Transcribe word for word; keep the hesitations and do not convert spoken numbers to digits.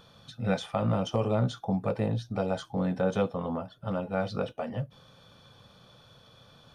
Les fan els òrgans competents de les comunitats autònomes, en el cas d'Espanya.